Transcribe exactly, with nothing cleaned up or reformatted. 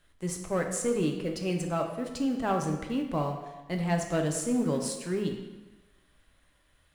This port city contains about fifteen thousand people and has but a single street.